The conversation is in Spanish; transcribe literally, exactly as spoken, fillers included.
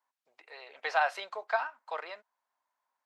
eh, empezaba a cinco K corriendo